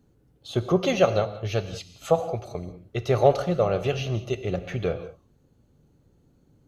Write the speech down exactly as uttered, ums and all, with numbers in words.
Ce coquet jardin, jadis fort compromis, était rentré dans la virginité et la pudeur.